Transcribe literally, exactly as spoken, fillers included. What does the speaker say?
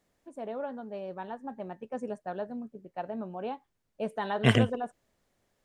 mi cerebro en donde van las matemáticas y las tablas de multiplicar de memoria, están las letras de las